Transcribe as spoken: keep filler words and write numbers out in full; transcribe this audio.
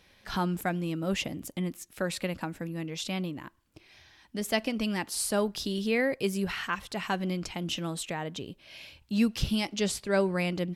come from the emotions, and it's first going to come from you understanding that. The second thing that's so key here is you have to have an intentional strategy. You can't just throw random